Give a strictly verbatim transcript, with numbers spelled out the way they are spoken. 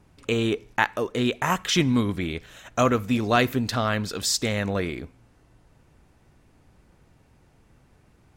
a, a, a action movie out of the life and times of Stan Lee.